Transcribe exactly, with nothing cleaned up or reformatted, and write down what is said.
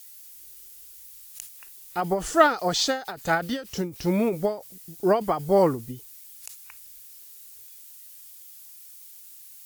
Abofra ohye atade tuntumu bo rubber ball bi.